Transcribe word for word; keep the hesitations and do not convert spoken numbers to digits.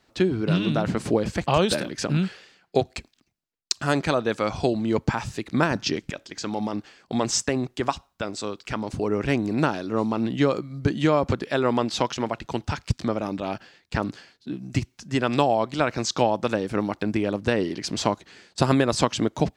turen mm. och därför få effekter. Ja, just det. Liksom. Mm. Och han kallade det för homeopathic magic. Att liksom om, man, om man stänker vatten så kan man få det att regna. Eller om man gör, gör på ett, eller om man saker som har varit i kontakt med varandra kan, ditt, dina naglar kan skada dig för de har varit en del av dig. Liksom sak. Så han menar saker som är kop,